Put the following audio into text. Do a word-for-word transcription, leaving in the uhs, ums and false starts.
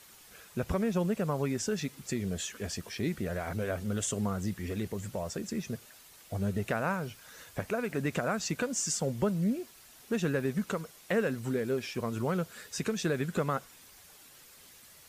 La première journée qu'elle m'a envoyé ça, je me suis assez couché, puis elle, elle me, me l'a sûrement dit, puis je ne l'ai pas vu passer. Je me, on a un décalage. Fait que là, avec le décalage, c'est comme si son bonne nuit, là, je l'avais vu comme elle, elle voulait. Là, je suis rendu loin. Là. C'est comme si je l'avais vu comment